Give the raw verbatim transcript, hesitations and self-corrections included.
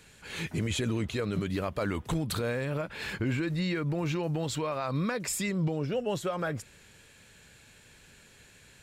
Et Michel Drucker ne me dira pas le contraire. Je dis bonjour, bonsoir à Maxime. Bonjour, bonsoir Maxime.